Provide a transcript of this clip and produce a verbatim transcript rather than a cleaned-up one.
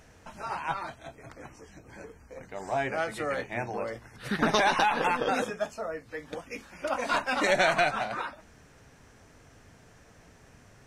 Like a right, I think you can handle it. He said, that's all right, big boy.